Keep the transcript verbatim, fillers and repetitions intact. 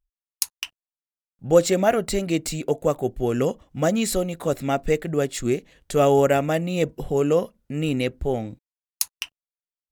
Boche marotenge ti okwako polo, manyiso ni koth mapek dwa chwe, to aora manie holo ni ne pong'.